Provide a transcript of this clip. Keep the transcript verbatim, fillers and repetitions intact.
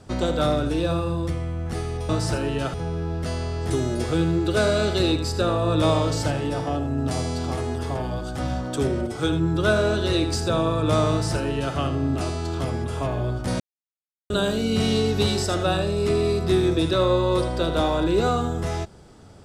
Sier to hundre riksdaler, sier han at han har. To hundre riksdaler, sier han at han har. Nei, vis han vei, du min dotter Dahlia.